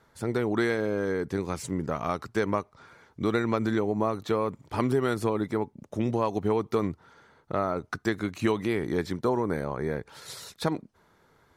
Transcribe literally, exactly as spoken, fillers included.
상당히 오래된 것 같습니다. 아, 그때 막 노래를 만들려고 막 저 밤새면서 이렇게 막 공부하고 배웠던 아, 그때 그 기억이 예, 지금 떠오르네요. 예. 참